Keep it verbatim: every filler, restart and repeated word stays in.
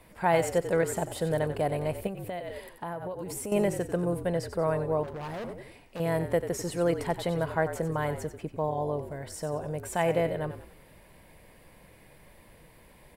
surprised at the reception that I'm getting. I think that uh, what we've seen is that the movement is growing worldwide, and that this is really touching the hearts and minds of people all over. So I'm excited, and I'm